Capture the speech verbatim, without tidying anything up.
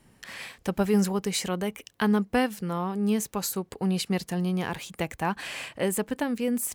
To pewien złoty środek, a na pewno nie sposób unieśmiertelnienia architekta. Zapytam więc,